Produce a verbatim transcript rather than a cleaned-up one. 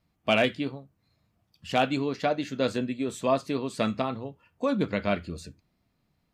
पढ़ाई की हो, शादी हो, शादीशुदा जिंदगी हो, स्वास्थ्य हो, संतान हो, कोई भी प्रकार की हो सकती।